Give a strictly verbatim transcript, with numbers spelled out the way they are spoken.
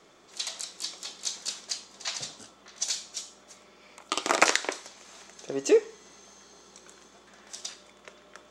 Savais-tu?